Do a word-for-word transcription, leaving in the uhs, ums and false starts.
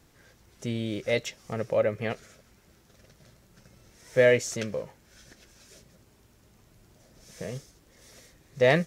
the edge on the bottom here. Very simple. Okay. Then